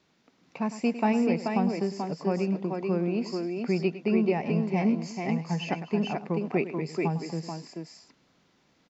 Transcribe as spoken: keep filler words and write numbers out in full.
classifying responses according to queries, predicting their intents, and constructing appropriate responses.